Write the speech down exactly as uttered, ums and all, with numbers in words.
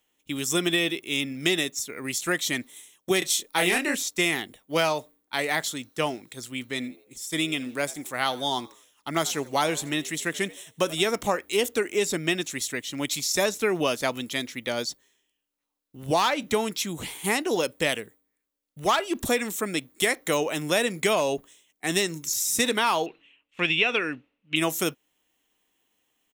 He was limited in minutes restriction, which I understand. Well, I actually don't, because we've been sitting and resting for how long. I'm not sure why there's a minutes restriction. But the other part, if there is a minutes restriction, which he says there was, Alvin Gentry does, why don't you handle it better? Why do you play him from the get-go and let him go and then sit him out for the other, you know, for the